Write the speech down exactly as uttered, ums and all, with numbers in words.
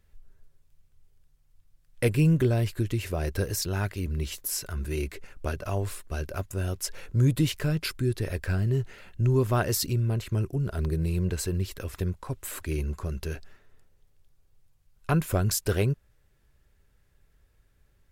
Er ging gleichgültig weiter, es lag ihm nichts am Weg, bald auf, bald abwärts. Müdigkeit spürte er keine, nur war es ihm manchmal unangenehm, dass er nicht auf dem Kopf gehen konnte. Anfangs drängte